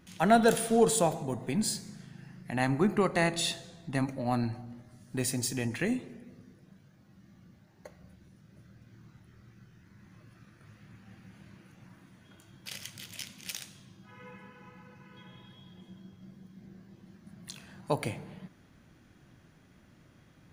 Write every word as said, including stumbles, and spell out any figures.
another four soft board pins, and I am going to attach them on this incident tray. Okay.